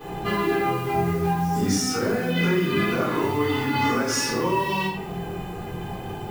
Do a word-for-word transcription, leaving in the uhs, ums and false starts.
И с этой дороги бросок